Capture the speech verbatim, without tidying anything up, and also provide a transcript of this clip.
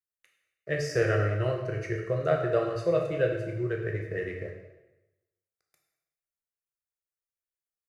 Esse erano inoltre circondate da una sola fila di figure periferiche.